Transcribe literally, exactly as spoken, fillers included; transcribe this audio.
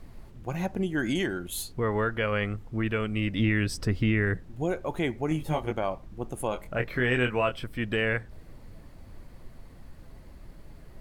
What happened to your ears? Where we're going, we don't need ears to hear. What? Okay, what are you talking about? What the fuck? I created Watch If You Dare.